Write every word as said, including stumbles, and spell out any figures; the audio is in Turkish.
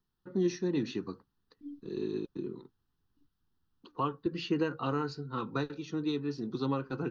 Önce şöyle bir şey bak. Ee, Farklı bir şeyler ararsın. Ha, belki şunu diyebilirsin. Bu zamana kadar